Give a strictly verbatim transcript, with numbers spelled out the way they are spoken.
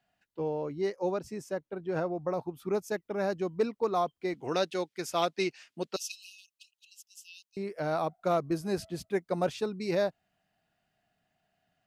तो ये overseas sector जो है वो बड़ा खूबसूरत सेक्टर है जो बिल्कुल आपके घोड़ा चौक के साथ ही मुत्तसिल है। अ, आपका बिज़नेस डिस्ट्रिक्ट कमर्शियल भी है।